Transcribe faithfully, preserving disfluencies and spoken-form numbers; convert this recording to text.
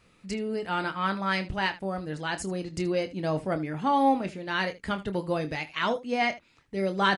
do it on an online platform. There's lots of ways to do it, you know, from your home. If you're not comfortable going back out yet, there are lots